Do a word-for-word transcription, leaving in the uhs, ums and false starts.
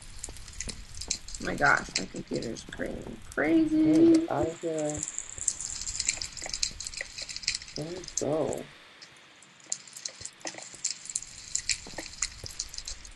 Oh my gosh, my computer's crazy. Crazy. Out of here. There we go.